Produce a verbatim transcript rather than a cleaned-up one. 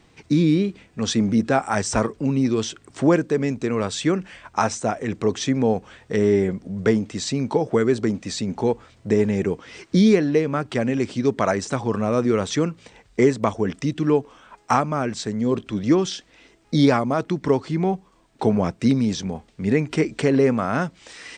y nos invita a estar unidos fuertemente en oración hasta el próximo eh, veinticinco, jueves veinticinco de enero. Y el lema que han elegido para esta jornada de oración es bajo el título Ama al Señor tu Dios y ama a tu prójimo como a ti mismo. Miren qué, qué lema, ¿eh?